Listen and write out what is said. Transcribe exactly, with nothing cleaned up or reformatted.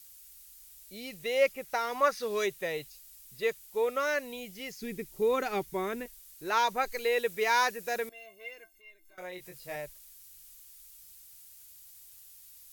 ई देखि तामस होइत अछि जे कोना निजी सूदिखोर अपन लाभक लेल ब्याज दरमे हेरफेर करैत छथि।